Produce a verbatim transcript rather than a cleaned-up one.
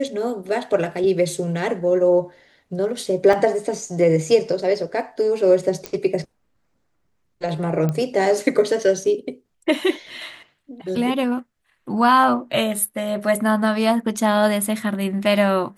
¿no? Vas por la calle y ves un árbol o, no lo sé, plantas de estas de desierto, ¿sabes? O cactus o estas típicas, las marroncitas, cosas así. No sé. Claro. Wow, este, pues no, no había escuchado de ese jardín, pero